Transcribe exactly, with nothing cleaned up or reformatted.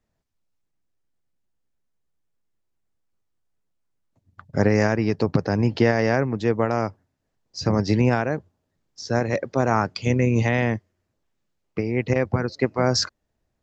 अरे यार, ये तो पता नहीं क्या है यार, मुझे बड़ा समझ नहीं आ रहा है। सर है पर आंखें नहीं हैं। पेट है पर उसके पास